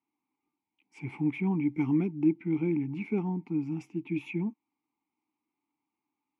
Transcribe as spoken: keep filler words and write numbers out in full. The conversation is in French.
Ces fonctions lui permettent d'épurer les différentes institutions